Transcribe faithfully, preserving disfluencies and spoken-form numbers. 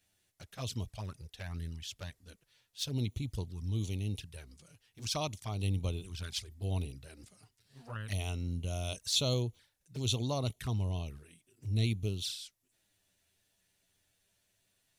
a cosmopolitan town in respect that so many people were moving into Denver. It was hard to find anybody that was actually born in Denver. Right. And uh, so there was a lot of camaraderie, neighbors.